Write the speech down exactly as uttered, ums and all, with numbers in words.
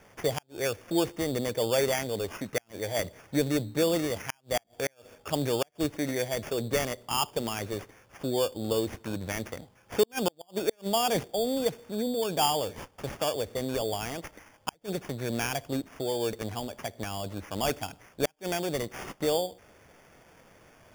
to have the air forced in to make a right angle to shoot down at your head. We have the ability to have that air come directly through to your head, so again, it optimizes for low-speed venting. So remember, while the Armada is only a few more dollars to start with than the Alliance, I think it's a dramatic leap forward in helmet technology from Icon. You have to remember that it's still